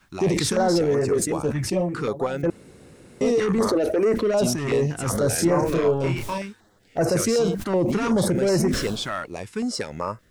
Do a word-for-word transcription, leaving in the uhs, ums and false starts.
La ficción de, de ciencia ficción. He visto las películas eh, hasta cierto hasta cierto tramo se puede decir.